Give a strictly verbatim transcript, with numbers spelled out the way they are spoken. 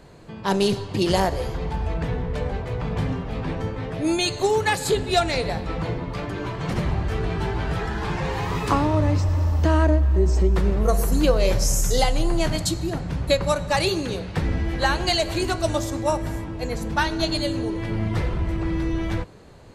a mis pilares. Mi cuna pionera. Ahora es tarde, señor. Rocío es la niña de Chipión, que por cariño la han elegido como su voz en España y en el mundo.